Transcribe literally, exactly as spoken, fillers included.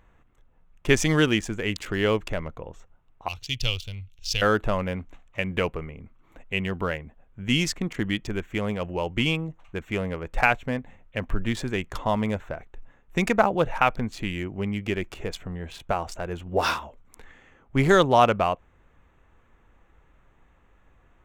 Kissing releases a trio of chemicals, oxytocin, serotonin, and dopamine, in your brain. These contribute to the feeling of well-being, the feeling of attachment, and produces a calming effect. Think about what happens to you when you get a kiss from your spouse. That is wow. We hear a lot about